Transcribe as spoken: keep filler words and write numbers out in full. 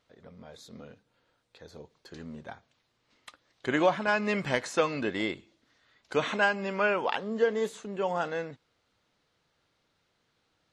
이런 말씀을 계속 드립니다. 그리고 하나님 백성들이 그 하나님을 완전히 순종하는